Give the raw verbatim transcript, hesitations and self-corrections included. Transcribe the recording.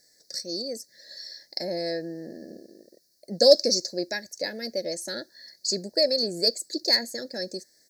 prise. Euh, d'autres que j'ai trouvées particulièrement intéressantes. J'ai beaucoup aimé les explications qui ont été